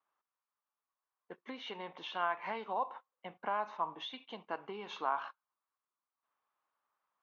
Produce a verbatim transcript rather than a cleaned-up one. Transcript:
De plysje nimt de saak heech op en praat fan besykjen ta deaslach.